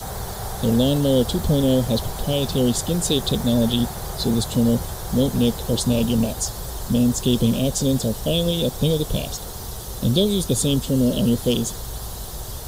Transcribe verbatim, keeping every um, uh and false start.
Their Lawnmower two point oh has proprietary skin-safe technology, so this trimmer won't nick or snag your nuts. Manscaping accidents are finally a thing of the past. And don't use the same trimmer on your face.